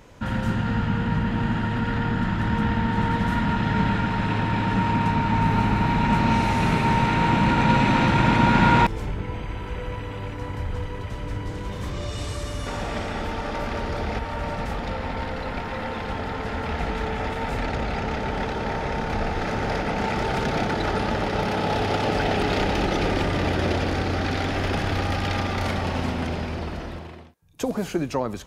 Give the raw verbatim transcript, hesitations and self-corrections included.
Talk us through the driver's